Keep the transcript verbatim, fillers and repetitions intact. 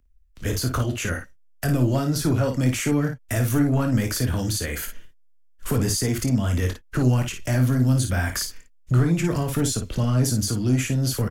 It's a culture, and the ones who help make sure everyone makes it home safe. For the safety-minded who watch everyone's backs, Grainger offers supplies and solutions for